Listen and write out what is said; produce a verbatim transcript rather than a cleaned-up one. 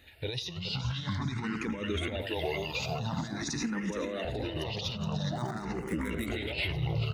Registration होने के बाद दोस्तों आप लोग यहाँ पे रजिस्ट्रेशन नंबर और आपको दिखेगा।